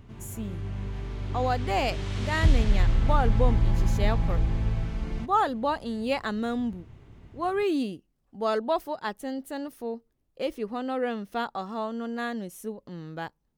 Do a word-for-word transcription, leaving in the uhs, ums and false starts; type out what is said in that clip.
C. Owode Ghana nya ball bom nhyehyɛ kor. Ball bo inye amambu. Woriyi ball bofo atentenfo efi hono remfa ohaw no na no siw mba.